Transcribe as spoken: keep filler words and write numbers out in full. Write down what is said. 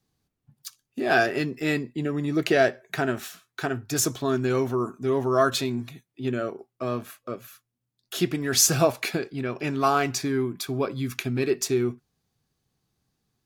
Yeah. And, and, you know, when you look at kind of, kind of discipline, the over, the overarching, you know, of, of keeping yourself, you know, in line to, to what you've committed to,